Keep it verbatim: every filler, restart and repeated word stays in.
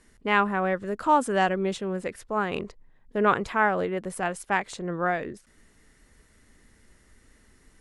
Now, however, the cause of that omission was explained, though not entirely to the satisfaction of Rose.